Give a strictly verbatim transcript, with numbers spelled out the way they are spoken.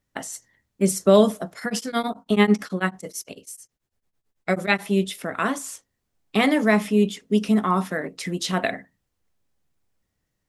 is both a personal and collective space, a refuge for us and a refuge we can offer to each other.